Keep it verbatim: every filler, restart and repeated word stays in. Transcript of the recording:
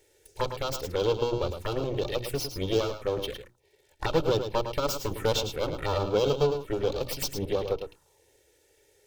Podcast available by funding the Access Media project. Other great podcasts from Fresh F M are available through the access media dot com.